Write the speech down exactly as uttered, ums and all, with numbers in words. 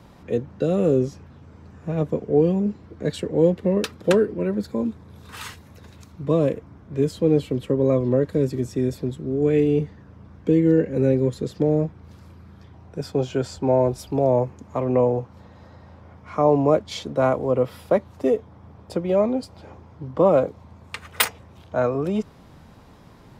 It does have an oil, extra oil port, port, whatever it's called. But this one is from Turbolive America. As you can see, this one's way bigger, and then it goes to small. This one's just small and small. I don't know how much that would affect it, to be honest, but at least